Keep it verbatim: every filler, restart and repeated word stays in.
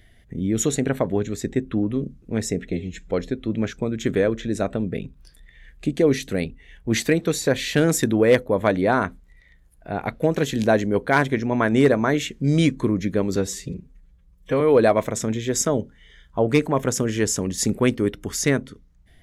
E eu sou sempre a favor de você ter tudo, não é sempre que a gente pode ter tudo, mas quando tiver, utilizar também. O que, que é o strain? O strain trouxe a chance do eco avaliar a, a contratilidade miocárdica de uma maneira mais micro, digamos assim. Então eu olhava a fração de ejeção, alguém com uma fração de ejeção de cinquenta e oito por cento,